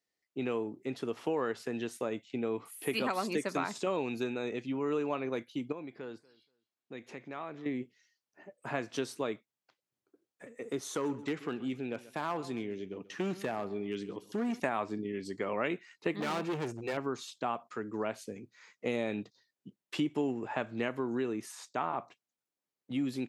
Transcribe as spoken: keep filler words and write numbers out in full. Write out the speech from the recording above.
you know, into the forest and just like, you know, pick See up sticks and stones. And uh, if you really want to like keep going, because like technology has just like, it's so different even a thousand years ago, two thousand years ago, three thousand years ago, right? Technology has never stopped progressing, and people have never really stopped using